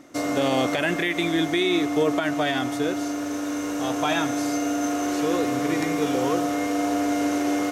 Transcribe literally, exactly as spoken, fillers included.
The current rating will be four point five amperes, uh, five amps. So increasing the load.